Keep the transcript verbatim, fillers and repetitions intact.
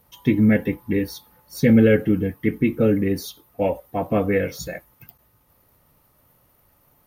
stigmatic disc similar to the typical disc of papaver sac.